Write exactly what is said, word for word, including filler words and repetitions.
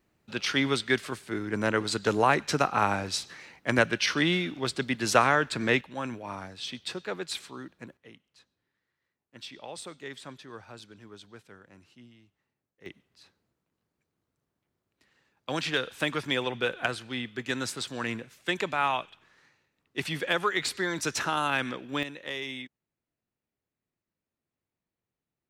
the tree was good for food, and that it was a delight to the eyes, and that the tree was to be desired to make one wise, she took of its fruit and ate. And she also gave some to her husband who was with her, and he ate. I want you to think with me a little bit as we begin this this morning. Think about if you've ever experienced a time when a